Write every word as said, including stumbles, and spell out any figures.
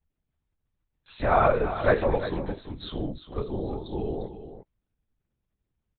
Ja, vielleicht auch noch so ein bisschen zu, so, so